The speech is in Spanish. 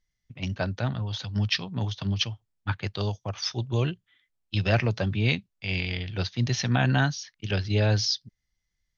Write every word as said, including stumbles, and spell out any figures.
Me encanta, me gusta mucho, me gusta mucho más que todo jugar fútbol y verlo también eh, los fines de semana y los días